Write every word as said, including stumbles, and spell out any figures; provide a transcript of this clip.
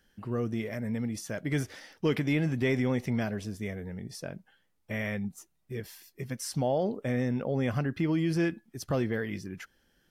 grow the anonymity set. Because look, at the end of the day, the only thing matters is the anonymity set. And if if it's small and only one hundred people use it, it's probably very easy to try.